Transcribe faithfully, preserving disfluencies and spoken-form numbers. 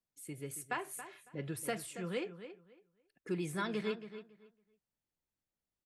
ces espaces, de s'assurer que les ingrédients